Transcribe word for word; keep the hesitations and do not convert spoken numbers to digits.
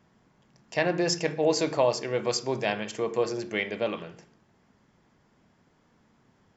Cannabis can also cause irreversible damage to a person's brain development.